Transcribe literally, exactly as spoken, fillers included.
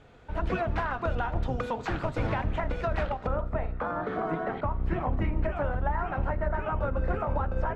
ทั้งเบื้องหน้าเบื้องหลังถูกส่งชื่อเข้าชิงกันแค่นี้ก็เรียกว่าเพอร์เฟกต์ที่จะก๊อปชื่อของจริงกันเถิดแล้วหนังไทยจะดังระเบิดมันขึ้นสวรรค์ชั้น